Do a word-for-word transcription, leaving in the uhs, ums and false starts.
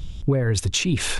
Where is the chief?